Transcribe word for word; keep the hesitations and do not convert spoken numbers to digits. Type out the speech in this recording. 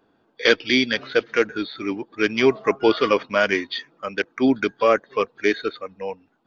Erlene accepted his renewed proposal of marriage, and the two depart for places unknown.